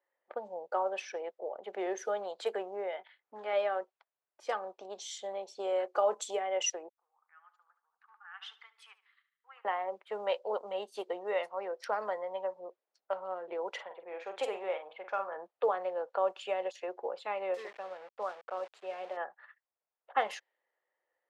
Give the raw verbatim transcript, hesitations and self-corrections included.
分很高的水果，就比如说你这个月应该要降低吃那些高 G I 的水果，然后什么什么，他们好像是根据未来就每我每几个月，然后有专门的那个呃流程，就比如说这个月你是专门断那个高 G I 的水果，下一个月是专门断高 G I 的碳水。